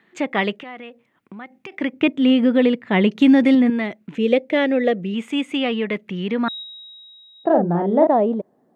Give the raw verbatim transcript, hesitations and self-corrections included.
മികച്ച കളിക്കാരെ മറ്റ് ക്രിക്കറ്റ് ലീഗുകളിൽ കളിക്കുന്നതിൽ നിന്ന് വിലക്കാനുള്ള ബി സി സി ഐയുടെ തീരുമാനം അത്ര നല്ലതായില്ല.